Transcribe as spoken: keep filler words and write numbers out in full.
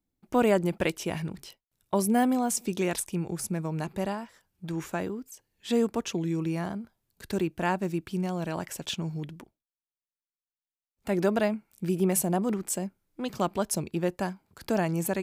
poriadne pretiahnuť. Oznámila s figliarským úsmevom na perách, dúfajúc, že ju počul Julián, ktorý práve vypínal relaxačnú hudbu. Tak dobre, vidíme sa na budúce, mykla plecom Iveta, ktorá nezaregistrovala